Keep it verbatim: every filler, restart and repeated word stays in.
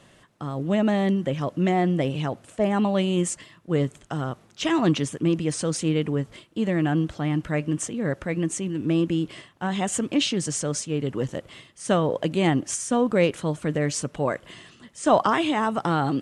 uh, women, they help men, they help families with uh, challenges that may be associated with either an unplanned pregnancy or a pregnancy that maybe uh, has some issues associated with it. So again, so grateful for their support. So I have um,